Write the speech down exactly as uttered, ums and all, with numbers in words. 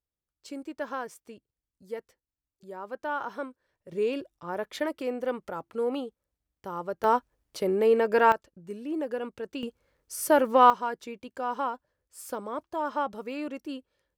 चिन्तितः अस्ति यत् यावता अहं रेल्-आरक्षणकेन्द्रं प्राप्नोमि, तावता चेन्नैनगरात् दिल्लीनगरं प्रति सर्वाः चीटिकाः समाप्ताः भवेयुरिति